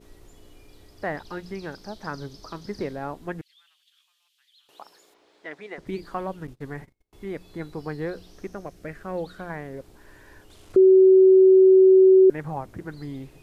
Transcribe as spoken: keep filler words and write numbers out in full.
แต่เอาจริงอ่ะถ้าถามถึงความพิเศษแล้วมันอยู่ที่ว่าเราจะเข้ารอบไหนมากกว่าอย่างพี่เนี่ยพี่เข้ารอบหนึ่งใช่ไหมพี่แบบเตรียมตัวมาเยอะพี่ต้องแบบไปเข้าค่ายแบบในพอร์ตพี่มันมี